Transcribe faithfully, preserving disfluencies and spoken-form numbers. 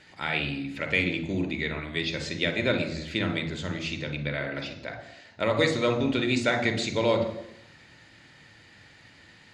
ai fratelli curdi che erano invece assediati dall'ISIS, finalmente sono riusciti a liberare la città. Allora questo da un punto di vista anche psicologico